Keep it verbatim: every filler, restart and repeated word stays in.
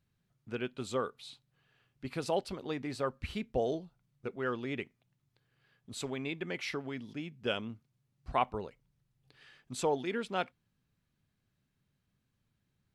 that it deserves. Because ultimately, these are people that we are leading. And so we need to make sure we lead them properly. And so a leader's not